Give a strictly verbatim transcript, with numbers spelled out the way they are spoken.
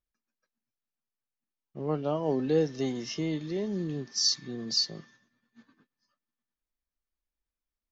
Walaɣ ula d tilin n tesla-nsen.